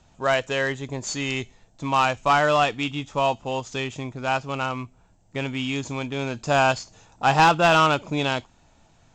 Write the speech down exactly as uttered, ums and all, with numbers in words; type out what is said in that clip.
right there, as you can see, to my Firelight B G twelve pull station, because that's what I'm going to be using when doing the test. I have that on a Kleenex.